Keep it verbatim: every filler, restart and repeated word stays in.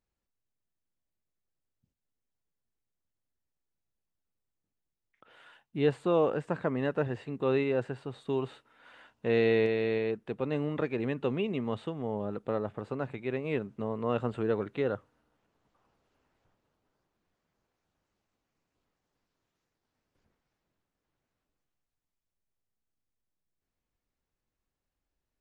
Y esto, estas caminatas de cinco días, estos tours, eh, te ponen un requerimiento mínimo, sumo, a la- para las personas que quieren ir. No, no dejan subir a cualquiera.